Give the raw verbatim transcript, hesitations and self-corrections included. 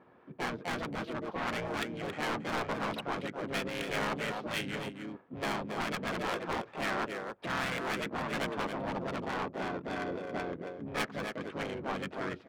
Because as much of a client like you have done the house project with me, obviously you, you know quite a bit about healthcare. I really wanted to talk a little bit about the, the, the, the nexus between budgetary